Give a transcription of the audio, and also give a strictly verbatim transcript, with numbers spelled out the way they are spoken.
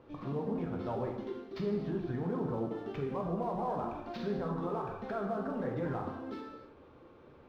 喝会很到位，坚持使用六周，嘴巴不冒泡了，吃香喝辣，干饭更得劲了。